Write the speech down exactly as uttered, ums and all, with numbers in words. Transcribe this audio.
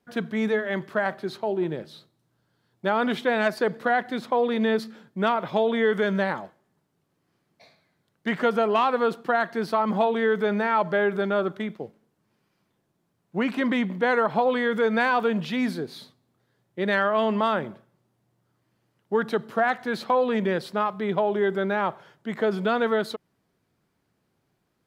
to be there and practice holiness. Now understand, I said practice holiness, not holier than thou. Because a lot of us practice I'm holier than thou better than other people. We can be better holier than thou than Jesus in our own mind. We're to practice holiness, not be holier than thou, because none of us are